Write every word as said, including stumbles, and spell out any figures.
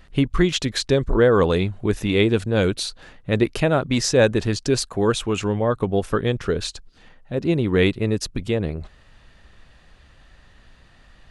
He preached extemporarily, with the aid of notes, and it cannot be said that his discourse was remarkable for interest, at any rate in its beginning.